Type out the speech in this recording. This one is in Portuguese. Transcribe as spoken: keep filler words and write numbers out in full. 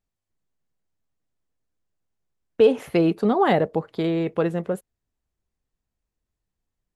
Perfeito não era, porque, por exemplo,